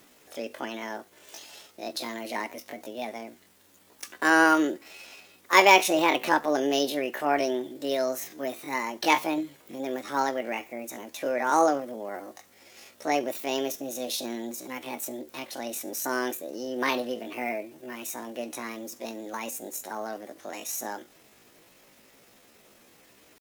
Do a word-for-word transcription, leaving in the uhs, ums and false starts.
three point oh that John Jacques has put together. Um, I've actually had a couple of major recording deals with uh, Geffen and then with Hollywood Records, and I've toured all over the world, played with famous musicians, and I've had some, actually some songs that you might have even heard. My song Good Times been licensed all over the place, so